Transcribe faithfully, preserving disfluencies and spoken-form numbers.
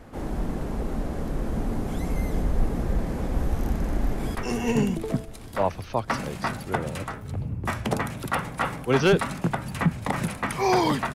Oh, for fuck's sake, it's real. What is it?